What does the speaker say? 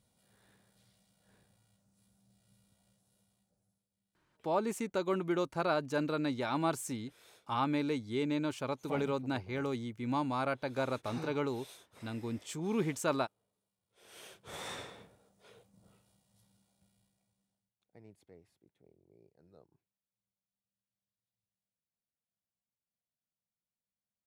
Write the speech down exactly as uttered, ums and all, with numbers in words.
Policy ತಗೊಂಡ್ಬಿಡೋ ಥರ ಜನ್ರನ್ನ ಯಾಮಾರ್ಸಿ ಆಮೇಲೆ ಏನೇನೋ ಷರತ್ತುಗಳಿರೋದ್ನ ಹೇಳೋ ಈ ವಿಮಾ ಮಾರಾಟಗಾರ್ರ ತಂತ್ರಗಳು ನಂಗೊಂಚೂರೂ ಹಿಡ್ಸಲ್ಲ.